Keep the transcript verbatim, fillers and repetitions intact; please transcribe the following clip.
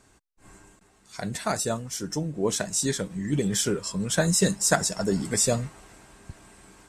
韩岔乡是中国陕西省榆林市衡山县下辖的一个乡。